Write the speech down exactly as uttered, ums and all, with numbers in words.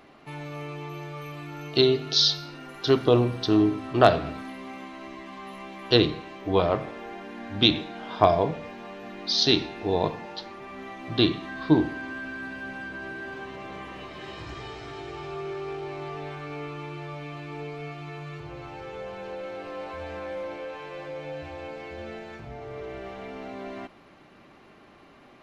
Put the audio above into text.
eight triple two nine. A. Where. B. How. C. What. D. Who.